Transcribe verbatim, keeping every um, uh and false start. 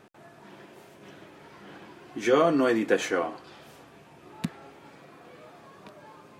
Jo no he dit això.